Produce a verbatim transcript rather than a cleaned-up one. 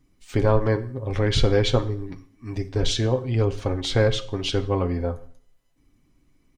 Finalment, el rei cedeix amb indignació i el francès conserva la vida.